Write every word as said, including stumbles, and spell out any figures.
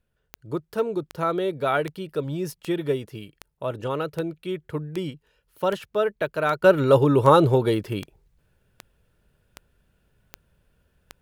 गुत्थम-गुत्था में गार्ड की कमीज़ चिर गई थी, और जोनाथन की ठुड्डी, फ़र्श पर टकराकर लहूलुहान हो गई थी.